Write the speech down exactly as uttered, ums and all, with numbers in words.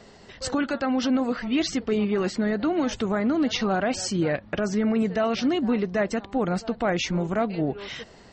Сколько там уже новых версий появилось, но я думаю, что войну начала Россия. Разве мы не должны были дать отпор наступающему врагу?